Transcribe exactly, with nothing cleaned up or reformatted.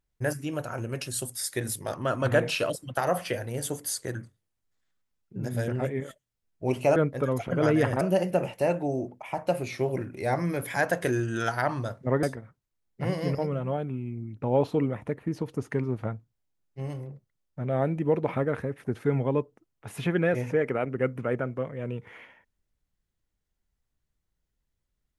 الناس دي ما اتعلمتش السوفت سكيلز، ما ما ما دي حقيقة. جاتش اصلا، ما تعرفش يعني ايه سوفت سكيلز. انت دي فاهمني؟ حقيقة. والكلام انت انت لو بتتعلم شغال مع اي ناس، الكلام حاجة، ده انت محتاجه حتى في الشغل يا عم، في حياتك العامة. يا راجل حاجة، م- اي نوع من م- انواع التواصل محتاج فيه سوفت سكيلز فعلا. م- م- انا عندي برضو حاجة خايف تتفهم غلط، بس شايف ان هي اساسية ايه. يا جدعان بجد، بعيدا بقى يعني.